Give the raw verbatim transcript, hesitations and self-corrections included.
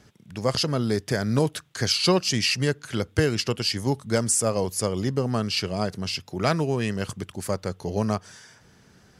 דווח שם על טענות קשות שהשמיע כלפי רשתות השיווק, גם שר האוצר ליברמן, שראה את מה שכולנו רואים, איך בתקופת הקורונה